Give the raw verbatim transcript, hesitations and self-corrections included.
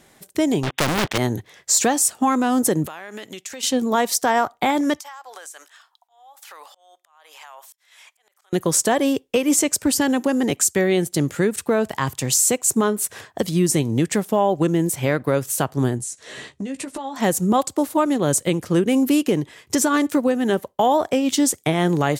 thinning from within. Stress, hormones, environment, nutrition, lifestyle, and metabolism, all through whole body health. In a clinical study, eighty-six percent of women experienced improved growth after six months of using Nutrafol women's hair growth supplements. Nutrafol has multiple formulas, including vegan, designed for women of all ages and life